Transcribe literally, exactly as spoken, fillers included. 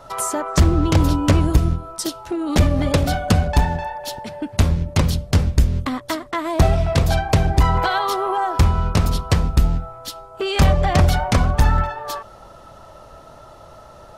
It's up to me and you to prove it. I, I, I, oh, yeah.